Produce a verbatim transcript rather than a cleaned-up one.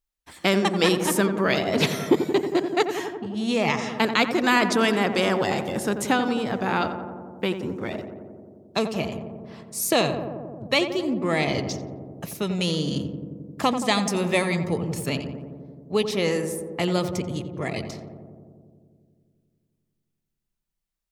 and make some bread. Yeah. And I could not join that bandwagon. So tell me about baking bread. Okay. So baking bread, for me, comes down to a very important thing, which is I love to eat bread.